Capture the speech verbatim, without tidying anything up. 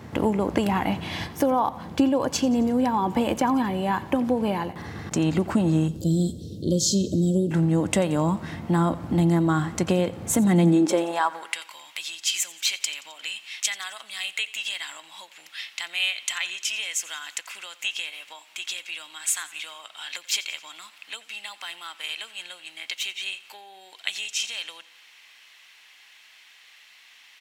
တူလို့သိရတယ်ဆိုတော့ဒီလိုအခြေအနေမျိုးရောက်အောင်ဘယ်အကြောင်းအရာတွေကတွန်းပို့ခဲ့ရလဲဒီလူခွင့်ရေးဒီလက်ရှိအမျိုးလူမျိုးအတွက်ရောနောက်နိုင်ငံမှာတကယ်စစ်မှန်တဲ့ငြိမ်းချမ်းရေးရဖို့အတွက်ကိုအရေးကြီးဆုံးဖြစ်တယ်ပေါ့လေကျန်တာတော့အများကြီးတိတ်တိခဲ့တာတော့မဟုတ်ဘူးဒါပေမဲ့ဒါအရေးကြီးတယ်ဆိုတာတခုတော့သိခဲ့တယ်ပေါ့သိခဲ့ပြီးတော့မှစပြီးတော့လှုပ်ဖြစ်တယ်ပေါ့နော်လှုပ်ပြီးနောက်ပိုင်းမှာပဲလှုပ်ရင်လှုပ်ရင်လည်းတဖြည်းဖြည်းကိုအရေးကြီးတယ်လို့